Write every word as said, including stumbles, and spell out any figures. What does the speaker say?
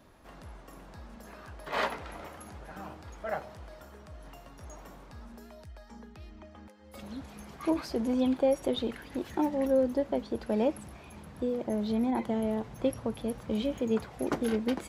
Pour ce deuxième test, j'ai pris un rouleau de papier toilette et euh, j'ai mis à l'intérieur des croquettes, j'ai fait des trous et le but